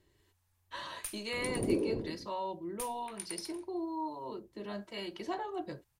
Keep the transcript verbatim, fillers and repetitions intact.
이게 되게 그래서 물론 이제 친구들한테 이렇게 사랑을 베